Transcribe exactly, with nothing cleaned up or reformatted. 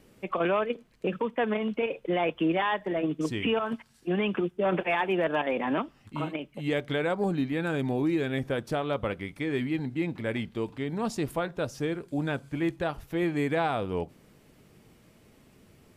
de colores, es justamente la equidad, la inclusión, sí, y una inclusión real y verdadera, ¿no? Y, y aclaramos, Liliana, de movida en esta charla, para que quede bien, bien clarito, que no hace falta ser un atleta federado.